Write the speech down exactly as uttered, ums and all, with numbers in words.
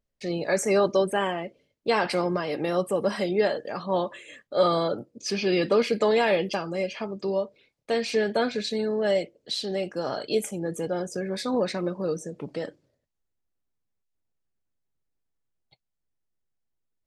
适应，而且又都在亚洲嘛，也没有走得很远，然后，呃，就是也都是东亚人，长得也差不多。但是当时是因为是那个疫情的阶段，所以说生活上面会有些不便。